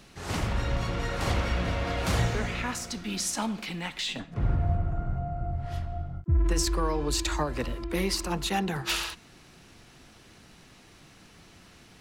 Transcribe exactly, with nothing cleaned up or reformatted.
There has to be some connection. This girl was targeted based on gender.